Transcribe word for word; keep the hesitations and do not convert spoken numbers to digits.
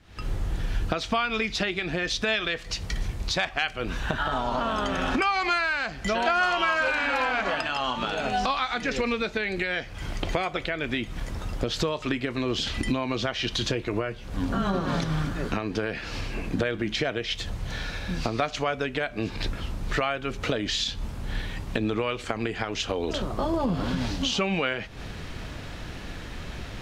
has finally taken her stairlift to heaven. Oh. Norma! Norma! Norma! Norma! Oh, and just one other thing. Uh, Father Kennedy has thoughtfully given us Norma's ashes to take away. Oh. And uh, they'll be cherished. And that's why they're getting pride of place in the royal family household. Oh. Somewhere